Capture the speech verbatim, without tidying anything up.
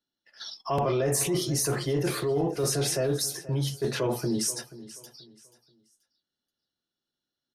Aber letztlich ist doch jeder froh, dass er selbst nicht betroffen ist.